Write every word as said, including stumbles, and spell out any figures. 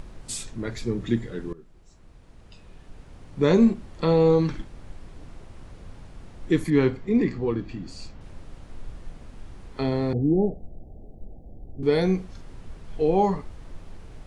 maximum click algorithms. Then, um, if you have inequalities uh, here, then or